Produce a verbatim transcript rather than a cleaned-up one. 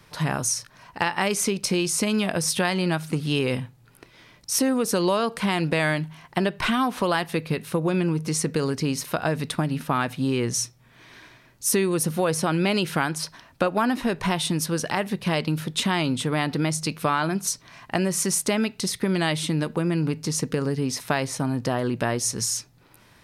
House, our A C T Senior Australian of the Year. Sue was a loyal Canberran and a powerful advocate for women with disabilities for over twenty-five years. Sue was a voice on many fronts, but one of her passions was advocating for change around domestic violence and the systemic discrimination that women with disabilities face on a daily basis.